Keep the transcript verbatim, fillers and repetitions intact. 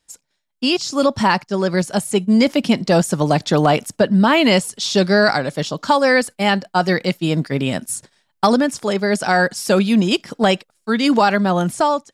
Each little pack delivers a significant dose of electrolytes, but minus sugar, artificial colors, and other iffy ingredients. Element's flavors are so unique, like fruity watermelon salt